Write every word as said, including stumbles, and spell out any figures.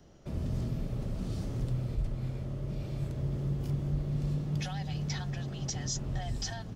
Drive eight hundred meters, then turn